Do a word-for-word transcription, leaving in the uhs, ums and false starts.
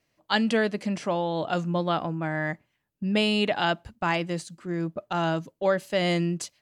under the control of Mullah Omar, made up by this group of orphaned